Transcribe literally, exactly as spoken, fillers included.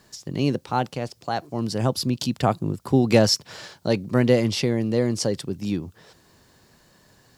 and any of the podcast platforms. That helps me keep talking with cool guests like Brenda and sharing their insights with you.